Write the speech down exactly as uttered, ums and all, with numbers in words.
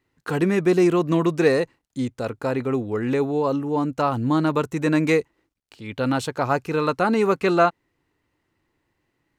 ಕಡ್ಮೆ ಬೆಲೆ ಇರೋದ್ ನೋಡುದ್ರೆ ಈ ತರ್ಕಾರಿಗಳು ಒಳ್ಳೇವೋ ಅಲ್ವೋ ಅಂತ ಅನ್ಮಾನ ಬರ್ತಿದೆ ನಂಗೆ. ಕೀಟನಾಶಕ ಹಾಕಿರಲ್ಲ ತಾನೇ ಇವಕ್ಕೆಲ್ಲ?